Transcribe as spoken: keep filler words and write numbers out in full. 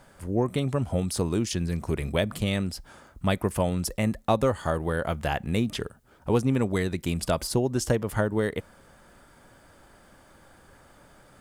working from home solutions, including webcams, microphones, and other hardware of that nature. I wasn't even aware that GameStop sold this type of hardware.